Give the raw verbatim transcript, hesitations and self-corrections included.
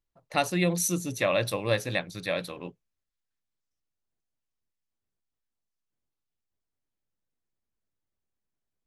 它是用四只脚来走路还是两只脚来走路？